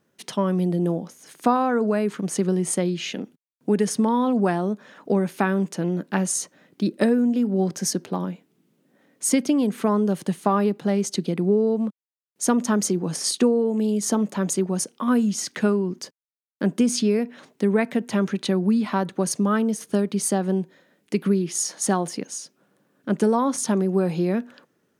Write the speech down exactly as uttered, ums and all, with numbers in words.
time in the north, far away from civilization, with a small well or a fountain as the only water supply. Sitting in front of the fireplace to get warm, sometimes it was stormy, sometimes it was ice cold. And this year, the record temperature we had was minus thirty-seven degrees Celsius. And the last time we were here